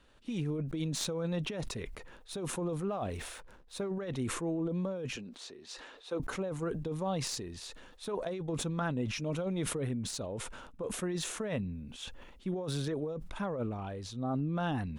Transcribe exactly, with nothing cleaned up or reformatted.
He who had been so energetic, so full of life, so ready for all emergencies, so clever at devices, so able to manage not only for himself, but for his friends. He was, as it were, paralysed and unmanned.